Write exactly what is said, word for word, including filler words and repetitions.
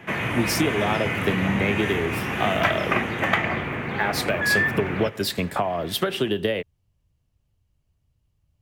we see a lot of the negative uh, aspects of the, what this can cause, especially today.